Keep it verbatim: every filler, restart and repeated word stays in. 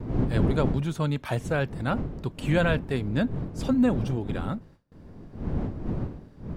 네, 우리가 우주선이 발사할 때나 또 귀환할 때 입는 선내 우주복이랑